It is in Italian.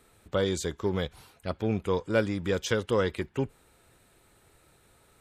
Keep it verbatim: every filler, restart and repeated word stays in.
un paese come appunto la Libia, certo è che tutto